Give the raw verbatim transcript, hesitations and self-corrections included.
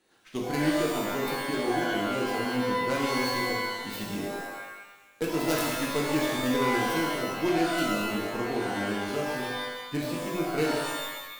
что приоритетом двадцать первого года является обновление дальнего востока и Сибири. Это значит при поддержке федерального центра более активно будет продолжена реализация перспективных проектов